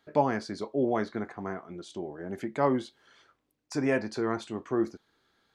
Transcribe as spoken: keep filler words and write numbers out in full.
Biases are always going to come out in the story, and if it goes to the editor who has to approve the